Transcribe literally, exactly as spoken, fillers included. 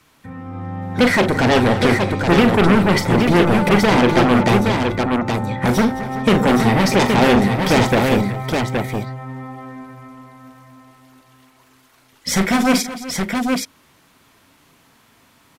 Deja tu caballo aquí, iré conmigo hasta el pie de aquella alta montaña, alta montaña. Allí encontrarás la faena que has de hacer, que has de hacer. Sacadles, sacadles.